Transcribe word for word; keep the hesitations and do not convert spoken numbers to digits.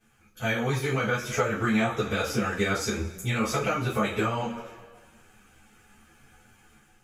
I always do my best to try to bring out the best in our guests, and you know, sometimes if I don't,